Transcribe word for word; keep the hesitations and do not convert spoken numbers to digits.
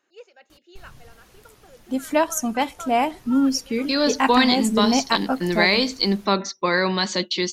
Les fleurs sont vert clair, minuscules et apparaissent de mai à octobre. He was born in Boston and raised in Foxborough, Massachusetts.